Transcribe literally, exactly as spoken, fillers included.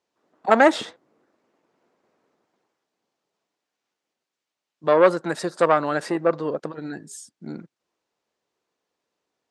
آه ماشي. بوّظت نفسيته طبعًا ونفسيّة برضه يعتبر الناس، إمم.